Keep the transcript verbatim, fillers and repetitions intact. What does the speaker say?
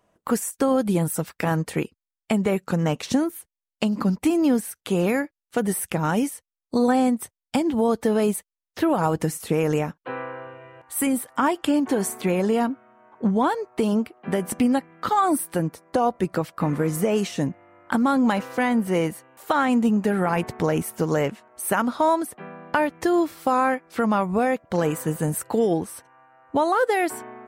custodians of country and their connections and continuous care for the skies, lands and waterways throughout Australia. Since I came to Australia, one thing that's been a constant topic of conversation among my friends is finding the right place to live. Some homes are too far from our workplaces and schools, while others